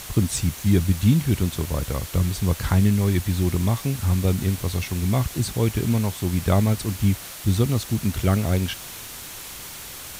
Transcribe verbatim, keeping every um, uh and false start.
Grundprinzip, wie er bedient wird und so weiter. Da müssen wir keine neue Episode machen, haben wir im Irgendwasser schon gemacht, ist heute immer noch so wie damals und die besonders guten Klangeigenschaften